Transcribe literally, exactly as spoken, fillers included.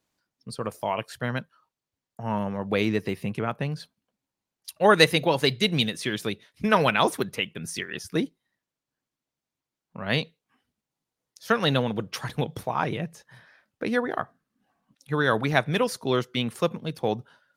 some sort of thought experiment um, or way that they think about things. Or they think, well, if they did mean it seriously, no one else would take them seriously. Right? Certainly no one would try to apply it. But here we are. Here we are. We have middle schoolers being flippantly told